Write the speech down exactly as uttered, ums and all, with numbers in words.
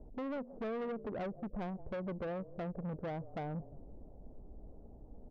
Moving slowly up the icy path toward the barrel sunk in the dry sand.